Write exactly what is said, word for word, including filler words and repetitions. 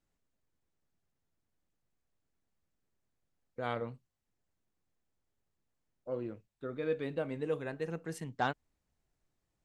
Claro, obvio. Creo que depende también de los grandes representantes.